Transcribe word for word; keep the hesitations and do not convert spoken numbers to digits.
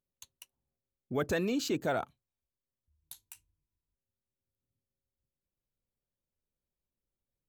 Watannin shekara.